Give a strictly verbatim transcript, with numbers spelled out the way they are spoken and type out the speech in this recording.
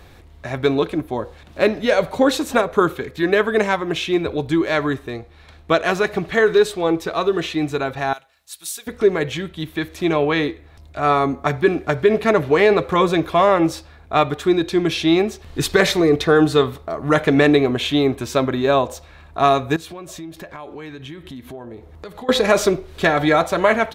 have been looking for. And yeah, of course it's not perfect. You're never gonna have a machine that will do everything. But as I compare this one to other machines that I've had, specifically my Juki fifteen oh eight, um, I've been I've been kind of weighing the pros and cons uh, between the two machines, especially in terms of uh, recommending a machine to somebody else. Uh, this one seems to outweigh the Juki for me. Of course, it has some caveats. I might have to